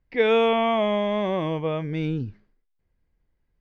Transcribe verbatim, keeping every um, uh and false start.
cover me.